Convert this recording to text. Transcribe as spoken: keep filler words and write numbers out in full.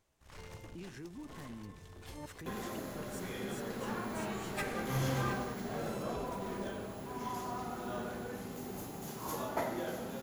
И живут они в книжке